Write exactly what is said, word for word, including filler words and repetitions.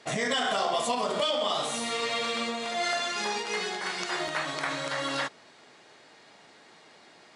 Renata, uma salva de palmas!